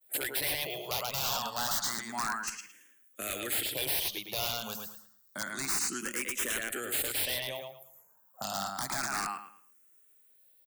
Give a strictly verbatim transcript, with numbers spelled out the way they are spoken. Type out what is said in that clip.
For example, right now, the last day of March, uh, we're supposed to be done with, or at least through the eighth chapter of First Samuel. Uh, I got about